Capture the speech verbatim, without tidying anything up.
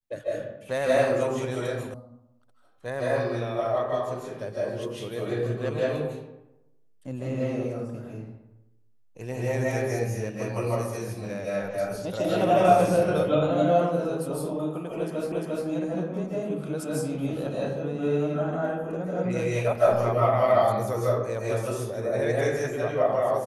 فاهم انا جو تورينتو. فاهم ال- الحركات تشيلسي بتاعت جو تورينتو دي جامد. اللي هي ايه قصدك ايه؟ اللي هي اللي هي زي بالمارتيز ماشي، اللي انا بعمل كذا كلا- اللي انا بعمل كذا كلاسيكو، كل كلاسيكو كلاسيكو بينهدف بينتهي بكلاسيكو كبير في الاخر بنروح نعرف كل الكلام هي ده. هي اصلا بتبقى عباره عن كذا، هي بص بتبقى هي كذا سيناريو عباره عن